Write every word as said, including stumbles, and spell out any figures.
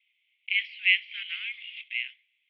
S O S Alarm A B.